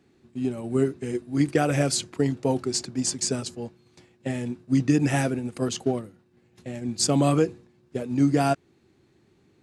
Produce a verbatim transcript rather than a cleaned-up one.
You know, we're, we've got to have supreme focus to be successful, and we didn't have it in the first quarter. And some of it, got new guys.